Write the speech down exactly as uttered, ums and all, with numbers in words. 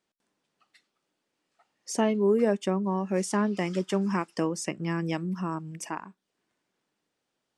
細妹約左我去山頂嘅中峽道食晏飲下午茶